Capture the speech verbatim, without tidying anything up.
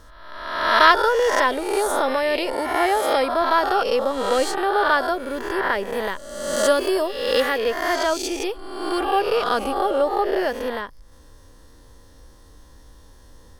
ଆଗାମୀ ଚାଲୁକ୍ୟ ସମୟରେ ଉଭୟ ଶୈବବାଦ ଏବଂ ବୈଷ୍ଣବବାଦ ବୃଦ୍ଧି ପାଇଥିଲା, ଯଦିଓ ଏହା ଦେଖାଯାଉଛି ଯେ ପୂର୍ବଟି ଅଧିକ ଲୋକପ୍ରିୟ ଥିଲା।